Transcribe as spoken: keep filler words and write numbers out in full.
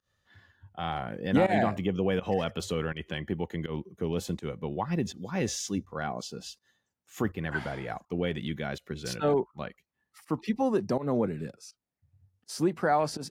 Uh, and yeah. I, you don't have to give away the whole episode or anything. People can go go listen to it. But why did why is sleep paralysis freaking everybody out the way that you guys presented so, it? Like, for people that don't know what it is, sleep paralysis